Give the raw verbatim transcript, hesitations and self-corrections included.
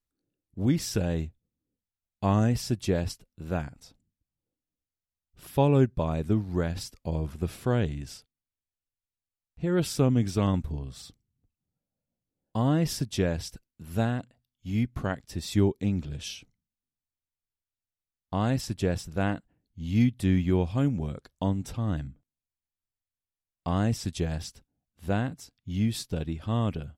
we say, I suggest that, followed by the rest of the phrase. Here are some examples. I suggest that you practice your English. I suggest that you do your homework on time. I suggest that you study harder.